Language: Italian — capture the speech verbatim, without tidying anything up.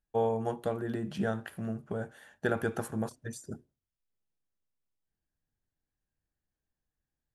molto alle leggi anche comunque della piattaforma stessa.